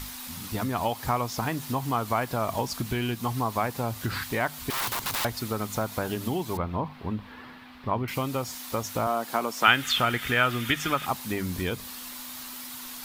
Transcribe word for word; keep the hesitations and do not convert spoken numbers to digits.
die haben ja auch Carlos Sainz nochmal weiter ausgebildet, nochmal weiter gestärkt, vielleicht zu seiner Zeit bei Renault sogar noch. Und ich glaube schon, dass, dass da Carlos Sainz, Charles Leclerc so ein bisschen was abnehmen wird.